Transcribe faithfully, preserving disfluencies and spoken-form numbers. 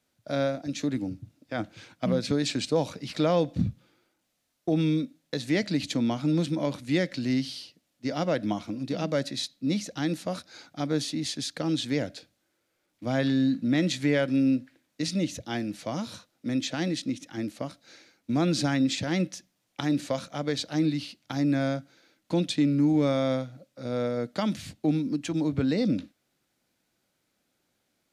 Äh, Entschuldigung, ja, aber mhm. so ist es doch. Ich glaube, um es wirklich zu machen, muss man auch wirklich die Arbeit machen. Und die Arbeit ist nicht einfach, aber sie ist es ganz wert. Weil Mensch werden ist nicht einfach, Menschsein ist nicht einfach, Mannsein scheint einfach, aber es ist eigentlich ein kontinuer äh, Kampf um zum Überleben.